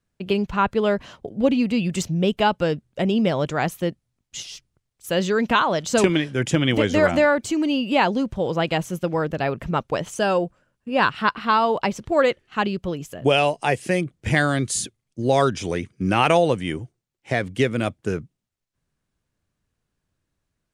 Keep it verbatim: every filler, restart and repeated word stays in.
getting popular. What do you do? You just make up a an email address that sh- says you're in college. So too many, there are too many ways th- there, around. There are too many, yeah, loopholes, I guess is the word that I would come up with. So, yeah, how, how I support it. How do you police it? Well, I think parents largely, not all of you, have given up the